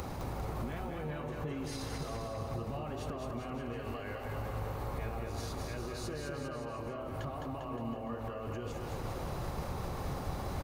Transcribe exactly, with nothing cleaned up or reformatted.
Now we have a piece, uh, the body stock mounted in there. And as, as I said, uh, I've got top and bottom marked, uh, just